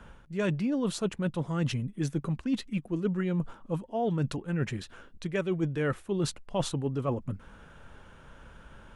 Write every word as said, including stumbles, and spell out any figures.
The ideal of such mental hygiene is the complete equilibrium of all mental energies, together with their fullest possible development.